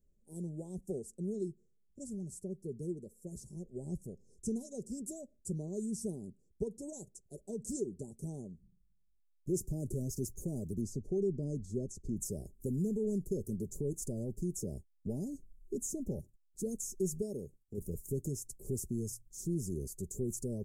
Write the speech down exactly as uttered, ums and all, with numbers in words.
on waffles. And really, who doesn't want to start their day with a fresh, hot waffle? Tonight, La Quinta, tomorrow you shine. Book direct at L Q dot com. This podcast is proud to be supported by Jets Pizza, the number one pick in Detroit-style pizza. Why? It's simple. Jets is better with the thickest, crispiest, cheesiest Detroit-style